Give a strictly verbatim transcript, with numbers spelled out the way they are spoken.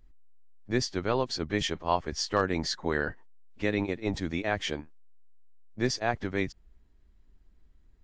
This develops a bishop off its starting square, getting it into the action. This activates